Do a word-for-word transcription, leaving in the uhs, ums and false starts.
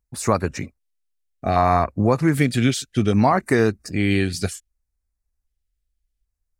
strategy. Uh, what we've introduced to the market is the